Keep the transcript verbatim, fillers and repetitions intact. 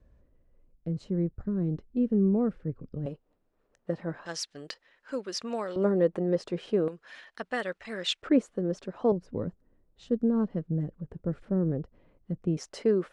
and she repined even more frequently that her husband, who was more learned than Mister Hume, a better parish priest than Mister Holdsworth, should not have met with the preferment at these two